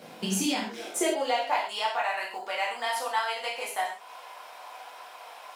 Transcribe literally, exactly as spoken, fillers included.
Según la alcaldía, para recuperar una zona verde que está